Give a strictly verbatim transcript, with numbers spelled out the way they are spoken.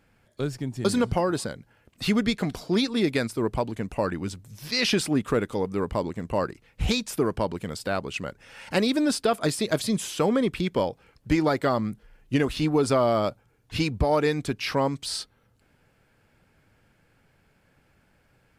Let's continue. Wasn't a partisan. He would be completely against the Republican Party, was viciously critical of the Republican Party, hates the Republican establishment. And even the stuff I see, I've seen so many people be like, um, you know, he was, uh, he bought into Trump's